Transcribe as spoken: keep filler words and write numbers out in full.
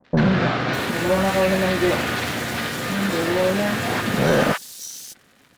Dalawa na kayo na lang dyan. Dalawa na.